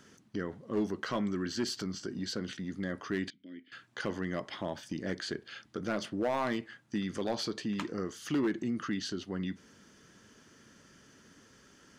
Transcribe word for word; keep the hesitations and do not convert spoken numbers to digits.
you know, overcome the resistance that you essentially you've now created by covering up half the exit. But that's why the velocity of fluid increases when you